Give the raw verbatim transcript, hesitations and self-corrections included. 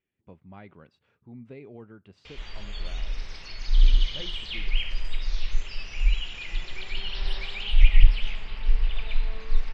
of migrants whom they ordered to sit on the ground. It was basically